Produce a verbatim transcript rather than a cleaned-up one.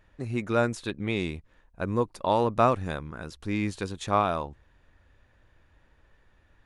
He glanced at me and looked all about him as pleased as a child.